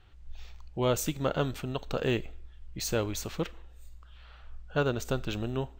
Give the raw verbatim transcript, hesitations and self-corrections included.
وسيجما ام في النقطة A يساوي صفر. هذا نستنتج منه